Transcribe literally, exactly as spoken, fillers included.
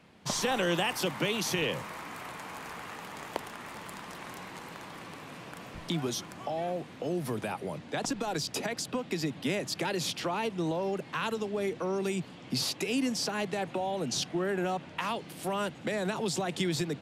Center, that's a base hit. He was all over that one. That's about as textbook as it gets. Got his stride and load out of the way early. He stayed inside that ball and squared it up out front. Man, that was like he was in the